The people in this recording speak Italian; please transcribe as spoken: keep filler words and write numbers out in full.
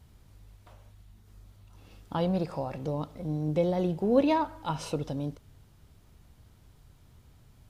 Ah, io mi ricordo, mm, della Liguria assolutamente